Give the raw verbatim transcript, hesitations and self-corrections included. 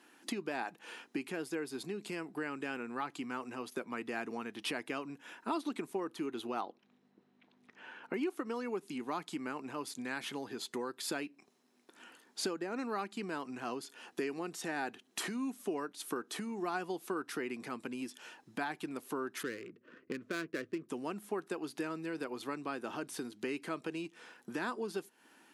Too bad, because there's this new campground down in Rocky Mountain House that my dad wanted to check out, and I was looking forward to it as well. Are you familiar with the Rocky Mountain House National Historic Site? So down in Rocky Mountain House, they once had two forts for two rival fur trading companies back in the fur trade. In fact, I think the one fort that was down there that was run by the Hudson's Bay Company, that was a